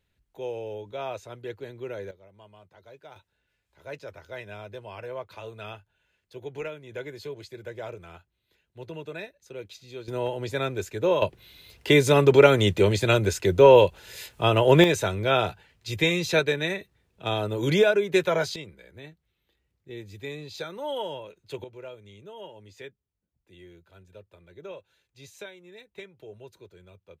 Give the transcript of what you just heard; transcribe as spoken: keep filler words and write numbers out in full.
個がさんびゃくえんぐらいだから、まあまあ高いか。高いっちゃ高いな。でもあれは買うな。チョコブラウニーだけで勝負してるだけあるな。もともとね、それは吉祥寺のお店なんですけど、ケーズ&ブラウニーっていうお店なんですけど、あの、お姉さんが自転車でね、あの、売り歩いてたらしいんだよね。で、自転車のチョコブラウニーのお店っていう感じだったんだけど、実際にね、店舗を持つことになったっ